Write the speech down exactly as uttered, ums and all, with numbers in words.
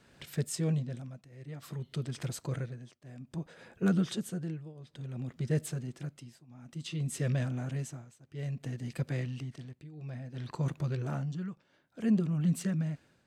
perfezioni della materia, frutto del trascorrere del tempo, la dolcezza del volto e la morbidezza dei tratti somatici, insieme alla resa sapiente dei capelli, delle piume e del corpo dell'angelo, rendono l'insieme